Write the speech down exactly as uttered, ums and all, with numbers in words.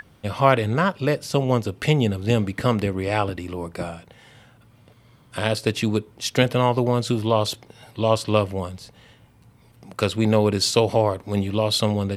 and heart and not let someone's opinion of them become their reality, Lord God. I ask that you would strengthen all the ones who've lost lost loved ones, because we know it is so hard when you lost someone that